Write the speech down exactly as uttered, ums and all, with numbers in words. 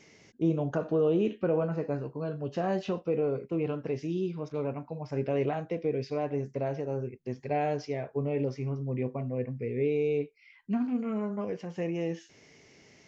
y nunca pudo ir, pero bueno, se casó con el muchacho, pero tuvieron tres hijos, lograron como salir adelante, pero eso era desgracia tras de- desgracia, uno de los hijos murió cuando era un bebé. No, no, no, no, no, esa serie es